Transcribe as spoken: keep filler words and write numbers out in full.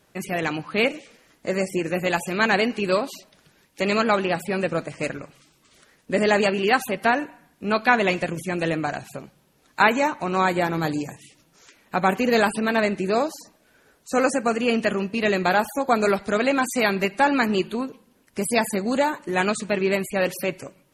de la mujer, es decir, desde la semana veintidós, tenemos la obligación de protegerlo. Desde la viabilidad fetal no cabe la interrupción del embarazo, haya o no haya anomalías. A partir de la semana veintidós, solo se podría interrumpir el embarazo cuando los problemas sean de tal magnitud que se asegura la no supervivencia del feto,